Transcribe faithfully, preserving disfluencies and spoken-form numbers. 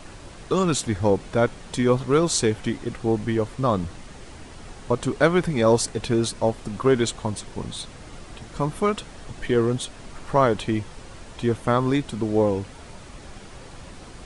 earnestly hope that to your real safety it will be of none, but to everything else it is of the greatest consequence, to comfort, appearance, propriety, to your family, to the world.